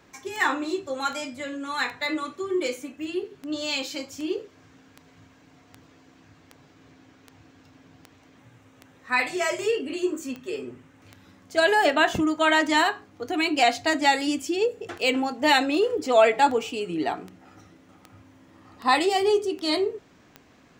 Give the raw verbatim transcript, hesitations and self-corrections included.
আজকে আমি তোমাদের জন্য একটা নতুন রেসিপি নিয়ে এসেছি। Hariyali green chicken. চলো এবার শুরু করা যাক। প্রথমে গ্যাসটা জ্বালিয়েছি, এর মধ্যে আমি জলটা বসিয়ে দিলাম। হারিয়ালি চিকেন